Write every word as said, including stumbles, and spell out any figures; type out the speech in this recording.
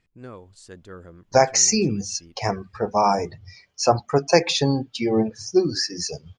No, said Durham. Vaccines can provide some protection during flu season.